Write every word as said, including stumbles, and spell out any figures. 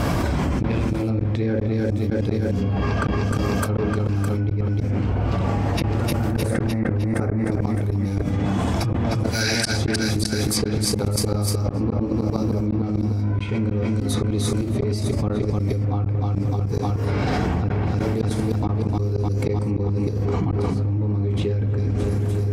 விஷயங்கள் சொல்லி சொல்லி பேசி பாடி பாடி பாட்டு பாடு பாட்டு பாடு அதை சொல்லி பார்க்கும்போது கேட்கும்போது ரொம்ப மகிழ்ச்சியாக இருக்குது.